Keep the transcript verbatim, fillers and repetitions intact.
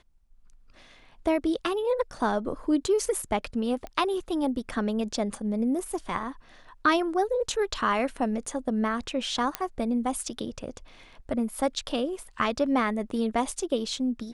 There be any in the club who do suspect me of anything in becoming a gentleman in this affair, I am willing to retire from it till the matter shall have been investigated, but in such case I demand that the investigation be